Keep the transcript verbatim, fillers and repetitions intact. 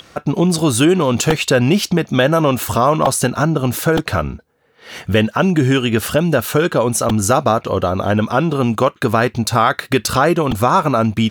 hatten unsere Söhne und Töchter nicht mit Männern und Frauen aus den anderen Völkern. Wenn Angehörige fremder Völker uns am Sabbat oder an einem anderen gottgeweihten Tag Getreide und Waren anbieten,